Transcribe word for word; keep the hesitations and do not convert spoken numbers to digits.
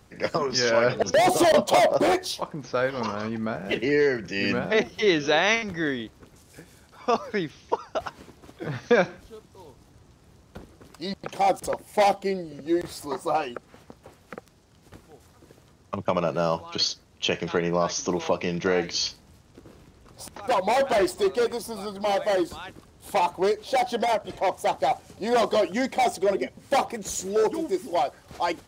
Yeah. Also a top bitch! Fucking save him, man. You mad? Get here, dude. He is angry. Holy fuck. You cunts are fucking useless, eh? I'm coming out now. Just checking for any last little fucking dregs. Not my base, dickhead. This is my base. Fuckwit. Shut your mouth, you cocksucker. You are go you cunts are gonna get fucking slaughtered this way. I